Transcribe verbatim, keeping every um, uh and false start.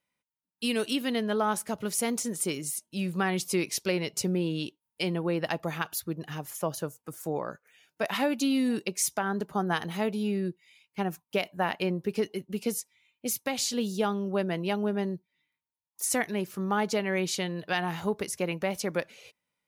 you know, even in the last couple of sentences, you've managed to explain it to me in a way that I perhaps wouldn't have thought of before. But how do you expand upon that, and how do you kind of get that in? Because, because especially young women, young women, certainly from my generation, and I hope it's getting better, but